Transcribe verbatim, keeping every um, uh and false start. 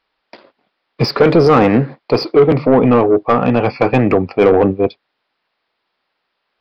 Es könnte sein, dass irgendwo in Europa ein Referendum verloren wird.